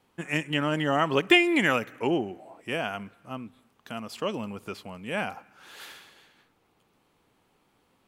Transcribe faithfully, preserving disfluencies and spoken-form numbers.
you know, and your arm was like ding, and you're like, oh, yeah, I'm, I'm kind of struggling with this one, yeah.